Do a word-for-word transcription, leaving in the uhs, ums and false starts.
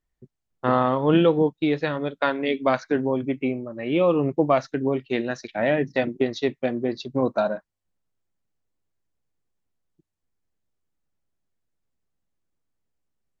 हाँ, उन लोगों की जैसे आमिर खान ने एक बास्केटबॉल की टीम बनाई है और उनको बास्केटबॉल खेलना सिखाया है, चैंपियनशिप चैंपियनशिप में उतारा है।